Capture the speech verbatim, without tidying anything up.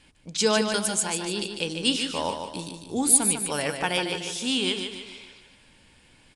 Yo entonces ahí elijo y uso mi poder para elegir